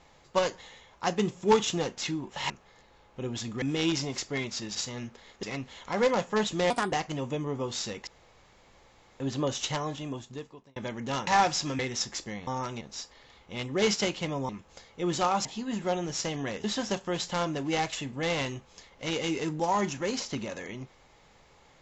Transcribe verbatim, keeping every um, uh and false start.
But I've been fortunate to have, but it was a great, amazing experiences, and and I ran my first marathon back in November of oh six. It was the most challenging, most difficult thing I've ever done. I have some amazing experience, and race day came along. It was awesome. He was running the same race. This was the first time that we actually ran a, a, a large race together, and